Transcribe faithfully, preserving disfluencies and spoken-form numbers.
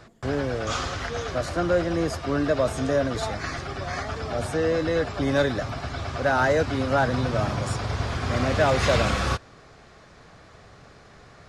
പ്രശ്നം എന്താ വെച്ചിട്ടുണ്ടെങ്കിൽ സ്കൂളിൻ്റെ ബസ്സിൻ്റെയാണ് വിഷയം. ബസ്സിൽ ക്ലീനറില്ല. ഒരു ആയോ ക്ലീനർ ആരെങ്കിലും കാണും. ബസ് മെയിനായിട്ട് ആവശ്യം അതാണ്.